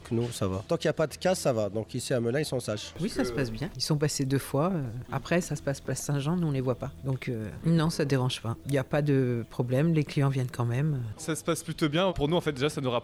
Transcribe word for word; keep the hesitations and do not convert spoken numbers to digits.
Nous, ça va. Tant qu'il n'y a pas de cas, ça va. Donc ici à Melun, ils sont sages. Oui, ça se passe bien. Ils sont passés deux fois. Après, ça se passe place Saint-Jean, nous on les voit pas. Donc euh, non, ça dérange pas. Il n'y a pas de problème. Les clients viennent quand même. Ça se passe plutôt bien. Pour nous, en fait, déjà, ça nous rapproche